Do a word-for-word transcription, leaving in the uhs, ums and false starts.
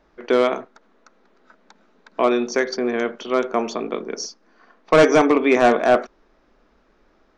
Hemiptera or insects in Hemiptera comes under this. For example, we have F